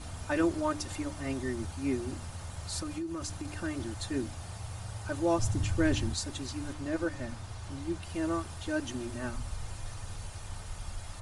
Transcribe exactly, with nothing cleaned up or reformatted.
I don't want to feel angry with you, so you must be kinder too. I've lost a treasure such as you have never had, and you cannot judge me now.